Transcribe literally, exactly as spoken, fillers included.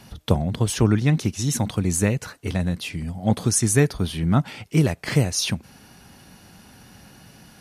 tendre sur le lien qui existe entre les êtres et la nature, entre ces êtres humains et la création.